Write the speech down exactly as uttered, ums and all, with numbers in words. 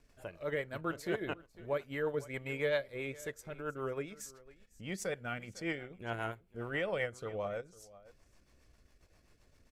Okay, number two. What year was the Amiga A six hundred released? You said ninety-two. Uh-huh. The real answer was